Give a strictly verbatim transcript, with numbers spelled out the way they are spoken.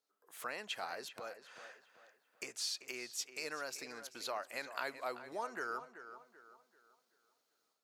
franchise, but it's it's interesting and it's bizarre. And I, I wonder